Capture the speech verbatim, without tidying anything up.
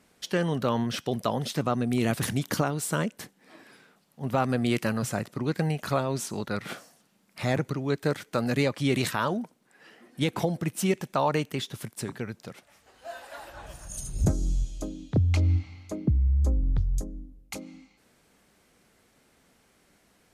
Und am spontansten, wenn man mir einfach Niklaus sagt. Und wenn man mir dann noch sagt Bruder Niklaus oder Herr Bruder, dann reagiere ich auch. Je komplizierter die Anrede, desto verzögerter.